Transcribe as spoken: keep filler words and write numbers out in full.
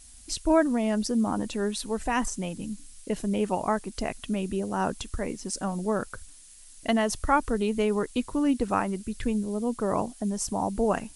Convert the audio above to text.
These board rams and monitors were fascinating, if a naval architect may be allowed to praise his own work, and as property they were equally divided between the little girl and the small boy.